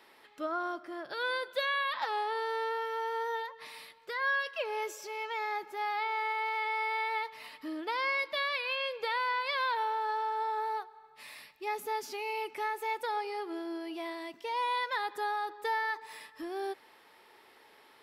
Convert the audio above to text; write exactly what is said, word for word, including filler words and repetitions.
僕歌う抱きしめて触れたいんだよ優しい風と夕焼けまとった